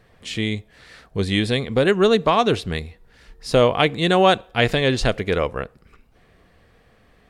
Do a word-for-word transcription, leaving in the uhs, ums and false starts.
she was using, but it really bothers me. So I, you know what? I think I just have to get over it.